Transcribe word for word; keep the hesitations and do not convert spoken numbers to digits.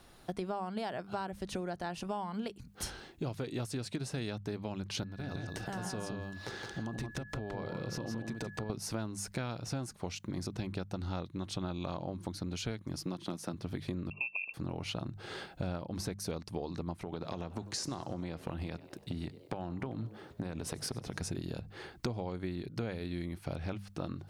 att det är vanligare. Varför tror du att det är så vanligt? Ja, för alltså, jag skulle säga att det är vanligt generellt. Äh. Alltså, om man tittar på, alltså, om vi tittar på svenska, svensk forskning, så tänker jag att den här nationella omfångsundersökningen som Nationellt centrum för kvinnor för några år sedan eh, om sexuellt våld, där man frågade alla vuxna om erfarenhet i barndom när det gäller sexuella trakasserier. Då, har vi, då är ju ungefär hälften